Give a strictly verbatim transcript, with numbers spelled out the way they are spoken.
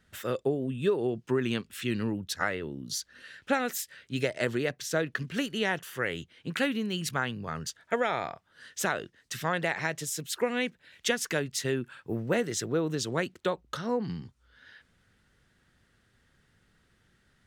for all your brilliant funeral tales. Plus, you get every episode completely ad-free, including these main ones. Hurrah! So, to find out how to subscribe, just go to where there's a will there's a wake dot com.